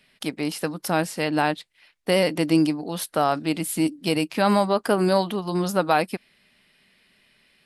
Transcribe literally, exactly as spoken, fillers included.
gibi işte bu tarz şeyler de dediğin gibi usta birisi gerekiyor ama bakalım yolculuğumuzda belki